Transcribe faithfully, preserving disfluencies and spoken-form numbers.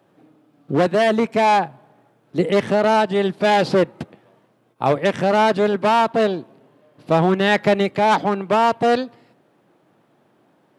وذلك لإخراج الفاسد أو إخراج الباطل، فهناك نكاح باطل